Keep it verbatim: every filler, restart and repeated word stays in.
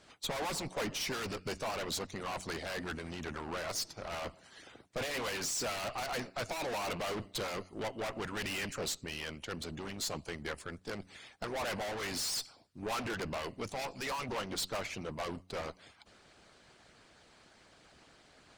So I wasn't quite sure that they thought I was looking awfully haggard and needed a rest. Uh, but anyways, uh, I, I thought a lot about uh, what, what would really interest me in terms of doing something different, and, and what I've always wondered about with all the ongoing discussion about uh,